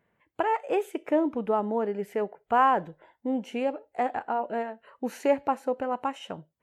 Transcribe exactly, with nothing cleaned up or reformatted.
Para esse campo do amor ele ser ocupado, um dia é, é, é, o ser passou pela paixão.